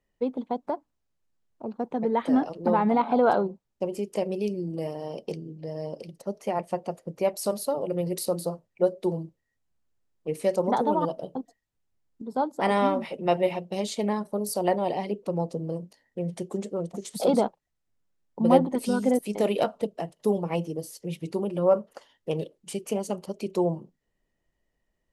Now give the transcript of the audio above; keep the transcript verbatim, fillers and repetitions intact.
بيت الفتة. الفتة باللحمة فتة، أنا الله. بعملها حلوة قوي. طب انتي بتعملي ال ال اللي بتحطي على الفتة بتحطيها بصلصة ولا من غير صلصة؟ اللي هو التوم، يعني فيها لا طماطم ولا طبعا لأ؟ بصلصة. بصلصة أنا أكيد. بح- ما بحبهاش هنا خالص، ولا أنا ولا أهلي بطماطم، يعني ما بتكونش ما بتكونش ايه بصلصة. ده؟ امال بجد بتاكلوها في كده في ازاي؟ طريقة بتبقى بتوم عادي، بس مش بتوم اللي هو، يعني مش انتي مثلا بتحطي توم